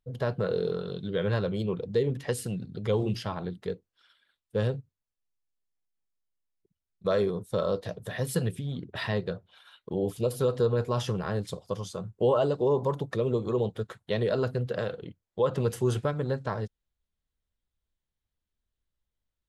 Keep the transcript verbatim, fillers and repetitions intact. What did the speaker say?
بتاعت ما- اللي بيعملها لامين، ولا دايما بتحس ان الجو مشعل كده، فاهم؟ ايوه، فتحس ان في حاجه، وفي نفس الوقت ده ما يطلعش من عيل سبعتاشر سنه. وهو قال لك، هو برضه الكلام اللي هو بيقوله منطقي، يعني قال لك انت آه، وقت ما تفوز بعمل اللي انت عايزه.